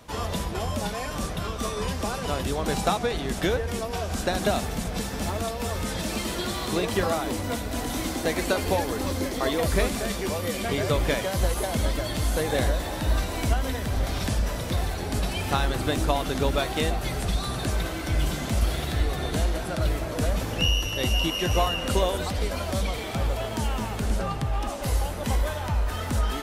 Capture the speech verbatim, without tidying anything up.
No, do you want me to stop it? You're good? Stand up. Blink your eyes. Take a step forward. Are you okay? He's okay. Stay there. Time has been called to go back in. Okay, keep your guard closed.